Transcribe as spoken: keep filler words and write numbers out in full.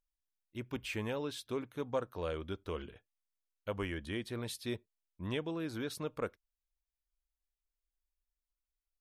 и подчинялась только Барклаю де Толли. Об ее деятельности не было известно практически.